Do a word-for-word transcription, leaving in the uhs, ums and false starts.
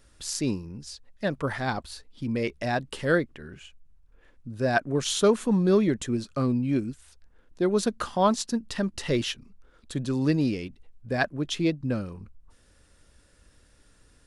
scenes, and perhaps he may add characters that were so familiar to his own youth, there was a constant temptation to delineate that which he had known